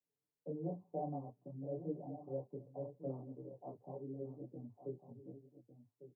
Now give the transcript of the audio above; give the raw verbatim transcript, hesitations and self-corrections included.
In this format, the measured and corrected externally are tabulated against frequency.